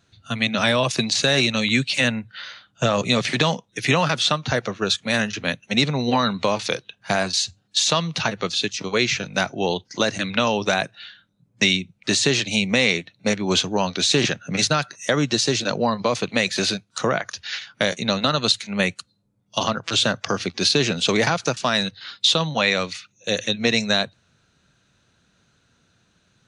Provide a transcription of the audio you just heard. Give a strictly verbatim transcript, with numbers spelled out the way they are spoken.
I mean, I often say, you know, you can, uh, you know, if you don't, if you don't have some type of risk management, I mean, even Warren Buffett has some type of situation that will let him know that the decision he made maybe was a wrong decision. I mean, it's not every decision that Warren Buffett makes isn't correct. Uh, you know, none of us can make one hundred percent perfect decisions. So you have to find some way of uh, admitting that